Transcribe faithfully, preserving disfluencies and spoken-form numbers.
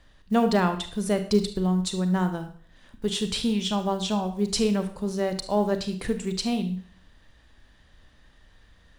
No doubt Cosette did belong to another, but should he, Jean Valjean, retain of Cosette all that he could retain?